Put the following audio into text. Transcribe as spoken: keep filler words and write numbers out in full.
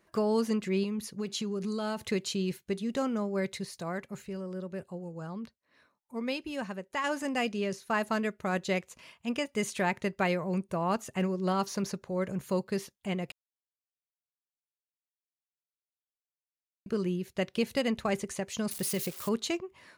goals and dreams which you would love to achieve, but you don't know where to start or feel a little bit overwhelmed? Or maybe you have a thousand ideas, five hundred projects, and get distracted by your own thoughts and would love some support on focus and accountability. Believe that Gifted and Twice Exceptional specific coaching